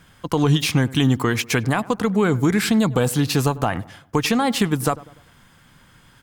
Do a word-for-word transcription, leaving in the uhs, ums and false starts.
Стоматологічною клінікою щодня потребує вирішення безлічі завдань, починаючи від зап...